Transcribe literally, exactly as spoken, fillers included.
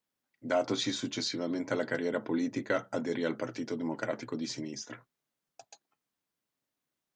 Datosi successivamente alla carriera politica, aderì al Partito Democratico di Sinistra.